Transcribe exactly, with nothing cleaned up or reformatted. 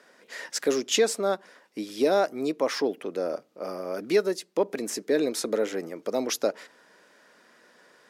Скажу честно, я не пошел туда обедать по принципиальным соображениям, потому что